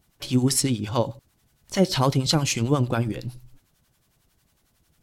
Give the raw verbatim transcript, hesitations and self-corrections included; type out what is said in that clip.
提乌斯以后，在朝廷上询问官员，